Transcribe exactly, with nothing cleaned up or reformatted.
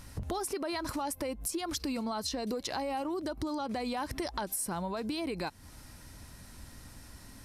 После Баян хвастает тем, что ее младшая дочь Айару доплыла до яхты от самого берега.